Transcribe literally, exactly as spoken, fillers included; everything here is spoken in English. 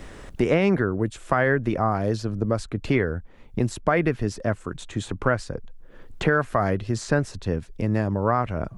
The anger which fired the eyes of the musketeer, in spite of his efforts to suppress it, terrified his sensitive inamorata.